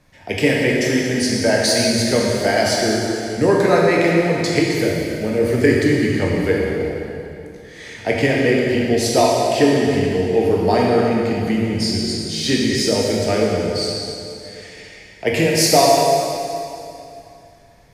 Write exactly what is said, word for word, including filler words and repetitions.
I can't make treatments and vaccines come faster, nor can I make anyone take them whenever they do become available. I can't make people stop killing people over minor inconveniences and shitty self-entitlements. I can't stop